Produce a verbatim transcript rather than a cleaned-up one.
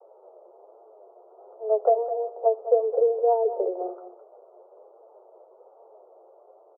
Но, конечно, всем признательна.